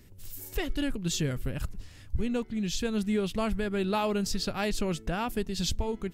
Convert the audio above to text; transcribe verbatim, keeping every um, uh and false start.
vet druk op de server. Echt. Window Cleaner, Svennis Dios, Lars B B, Laurens is een iSource, David is een spoker,